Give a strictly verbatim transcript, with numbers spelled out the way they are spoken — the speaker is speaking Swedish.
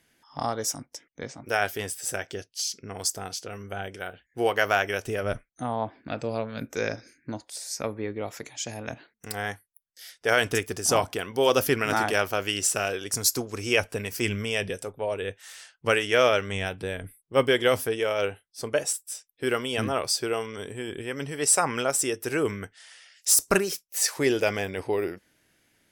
Ja, det är sant. Det är sant. Där finns det säkert någonstans där de vägrar, vågar vägra tv. Ja, men då har de inte något av biografer kanske heller. Nej, det har inte riktigt till saken. Ja. Båda filmerna Nej. tycker jag i alla fall visar liksom storheten i filmmediet och vad det, vad det gör med, vad biografer gör som bäst. Hur de enar mm. oss, hur, de, hur, ja, men hur vi samlas i ett rum, spritt skilda människor